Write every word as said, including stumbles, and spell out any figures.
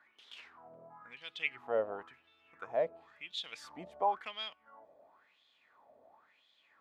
And it's gonna take you forever. What the heck? You just have a speech bubble come out?